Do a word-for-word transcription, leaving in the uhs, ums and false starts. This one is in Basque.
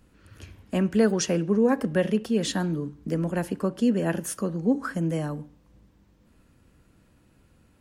Enplegu sailburuak berriki esan du, demografikoki beharrezko dugu jende hau.